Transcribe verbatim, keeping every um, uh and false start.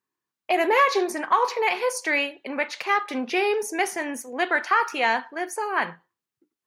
It imagines an alternate history in which Captain James Misson's Libertatia lives on.